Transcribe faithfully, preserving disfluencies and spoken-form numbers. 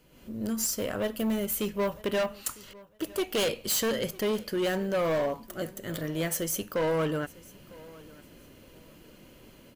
no sé, a ver qué me decís vos, pero viste que yo estoy estudiando, en realidad soy psicóloga,